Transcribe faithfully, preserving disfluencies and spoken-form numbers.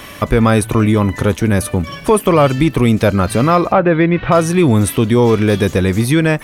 pe maestrul Ion Crăciunescu. Fostul arbitru internațional a devenit hazliu în studiourile de televiziune,